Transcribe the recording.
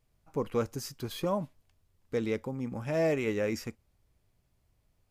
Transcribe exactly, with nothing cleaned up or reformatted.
por toda esta situación. Peleé con mi mujer y ella dice